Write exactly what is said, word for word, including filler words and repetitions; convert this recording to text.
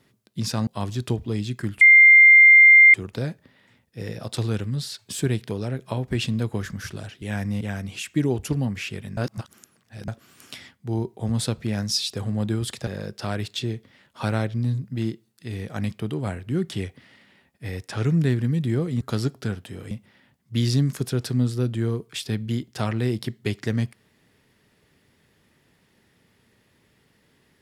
İnsan avcı toplayıcı kültürde e, atalarımız sürekli olarak av peşinde koşmuşlar. Yani yani hiçbiri oturmamış yerinde. Bu Homo sapiens, işte Homo Deus kitabı, tarihçi Harari'nin bir e, anekdotu var. Diyor ki e, tarım devrimi diyor kazıktır diyor. Bizim fıtratımızda diyor işte bir tarlaya ekip beklemek